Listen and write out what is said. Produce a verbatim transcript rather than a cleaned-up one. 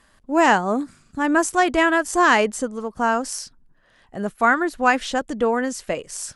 "Well, I must lie down outside," said Little Klaus. And the farmer's wife shut the door in his face.